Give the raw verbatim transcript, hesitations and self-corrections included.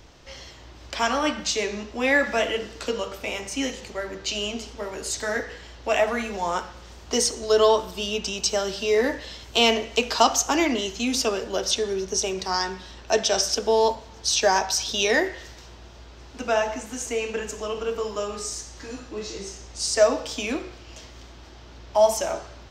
kind of like gym wear, but it could look fancy. Like you could wear it with jeans, you could wear it with a skirt, whatever you want. This little V detail here, and it cups underneath you so it lifts your boobs at the same time. Adjustable straps here. The back is the same, but it's a little bit of a low scoop, which is so cute. Also,